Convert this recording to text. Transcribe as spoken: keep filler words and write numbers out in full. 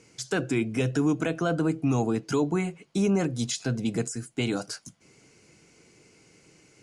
Штаты готовы прокладывать новые трубы и энергично двигаться вперед.